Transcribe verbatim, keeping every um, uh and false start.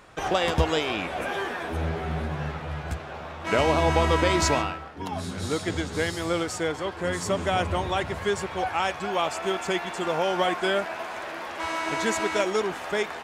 Play in the lead. No help on the baseline. And look at this. Damian Lillard says, okay, some guys don't like it physical. I do. I'll still take you to the hole right there. And just with that little fake